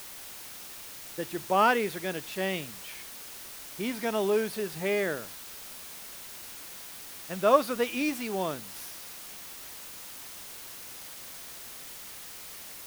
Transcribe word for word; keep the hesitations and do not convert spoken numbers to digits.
that your bodies are going to change. He's going to lose his hair. And those are the easy ones.